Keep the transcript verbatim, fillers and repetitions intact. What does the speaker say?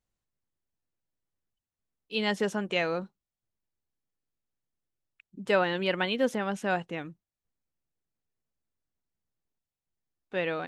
Y nació Santiago. Yo, bueno, mi hermanito se llama Sebastián, pero